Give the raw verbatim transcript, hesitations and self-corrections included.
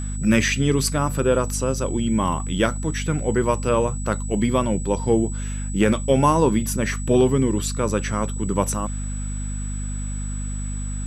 Dnešní Ruská federace zaujímá jak počtem obyvatel, tak obývanou plochou jen o málo víc než polovinu Ruska začátku dvacátého